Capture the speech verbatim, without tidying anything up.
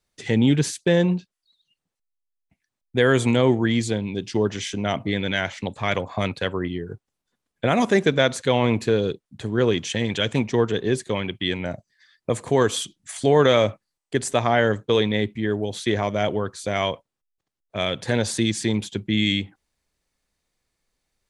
continue to spend, there is no reason that Georgia should not be in the national title hunt every year. And I don't think that that's going to, to really change. I think Georgia is going to be in that. Of course, Florida gets the hire of Billy Napier. We'll see how that works out. Uh, Tennessee seems to be